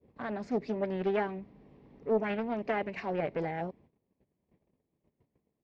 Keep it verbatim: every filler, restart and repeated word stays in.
อ่านหนังสือพิมพ์วันนี้หรือยังรู้ไหมว่าเงินกลายเป็นข่าวใหญ่ไปแล้ว